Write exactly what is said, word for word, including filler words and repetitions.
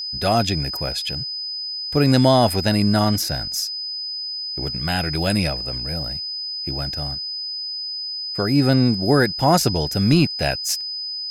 dodging the question, putting them off with any nonsense. It wouldn't matter to any of them, really, he went on. For even were it possible to meet that st-